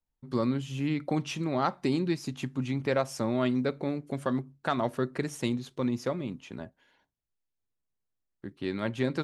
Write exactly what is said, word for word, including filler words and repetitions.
Planos de continuar tendo esse tipo de interação ainda com, conforme o canal for crescendo exponencialmente, né? Porque não adianta